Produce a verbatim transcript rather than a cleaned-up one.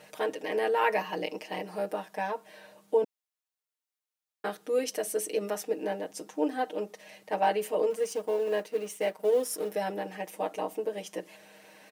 Brand in einer Lagerhalle in Kleinheubach gab. Und durch, dass das eben was miteinander zu tun hat. Und da war die Verunsicherung natürlich sehr groß und wir haben dann halt fortlaufend berichtet.